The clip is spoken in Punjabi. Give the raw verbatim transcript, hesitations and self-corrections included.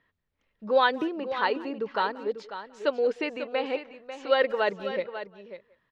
ਗੁਆਂਢੀ ਮਿਠਾਈ ਦੀ ਦੁਕਾਨ ਵਿੱਚ ਸਮੋਸੇ ਦੀ ਮਹਿਕ ਸਵਰਗ ਵਰਗੀ ਹੈ।